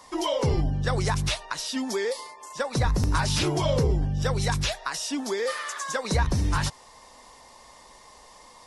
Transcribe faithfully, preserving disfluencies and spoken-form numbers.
Yo ya, ashiwe. Yo ya, ashiwo. Yo ya, ashiwe. Yo ya,